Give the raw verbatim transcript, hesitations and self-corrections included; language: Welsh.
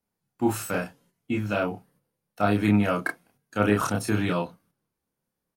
bwffe, iddew, dau finiog, goruwch naturiol.